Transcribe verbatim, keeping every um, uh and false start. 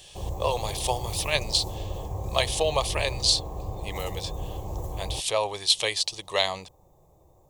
"Oh, my former friends, my former friends," he murmured, and fell with his face to the ground.